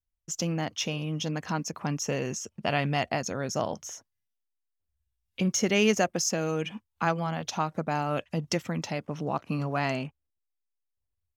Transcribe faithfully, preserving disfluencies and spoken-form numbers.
resisting that change and the consequences that I met as a result. In today's episode, I want to talk about a different type of walking away.